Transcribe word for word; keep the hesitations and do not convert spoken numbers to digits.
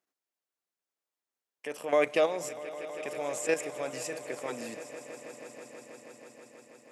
quatre-vingt-quinze, quatre-vingt-seize, quatre-vingt-dix-sept ou quatre-vingt-dix-huit?